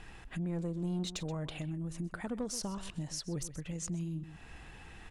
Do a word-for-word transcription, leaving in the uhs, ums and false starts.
I merely leaned toward him and with incredible softness whispered his name.